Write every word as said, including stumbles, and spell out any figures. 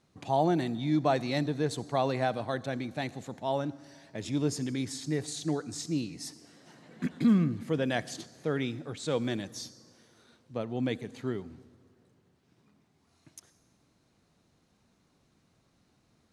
pollen, and you, by the end of this, will probably have a hard time being thankful for pollen as you listen to me sniff, snort, and sneeze for the next thirty or so minutes, but we'll make it through.